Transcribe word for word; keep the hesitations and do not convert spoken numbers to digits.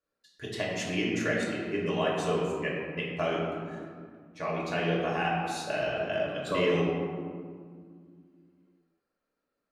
potentially interested in the likes of, you know, Nick Pope, Charlie Taylor, perhaps, uh, McNeil.